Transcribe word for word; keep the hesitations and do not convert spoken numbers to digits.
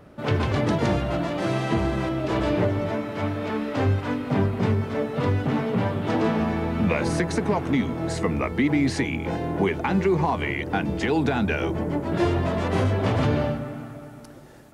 The six o'clock news from the B B C with Andrew Harvey and Jill Dando.